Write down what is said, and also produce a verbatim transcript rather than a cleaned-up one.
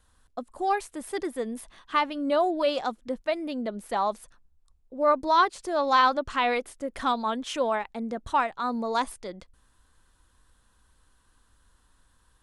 Of course, the citizens, having no way of defending themselves, were obliged to allow the pirates to come on shore and depart unmolested.